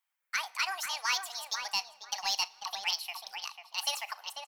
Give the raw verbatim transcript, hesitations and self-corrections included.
I, I don't understand why Tinian's being looked at in a way that, you know, Wayne Brand should be looked at. And I say this for a couple reasons.